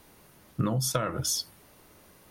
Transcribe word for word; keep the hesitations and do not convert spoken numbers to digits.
No service.